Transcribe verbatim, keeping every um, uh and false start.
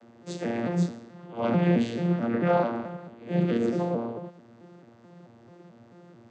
stands one nation under God, indivisible,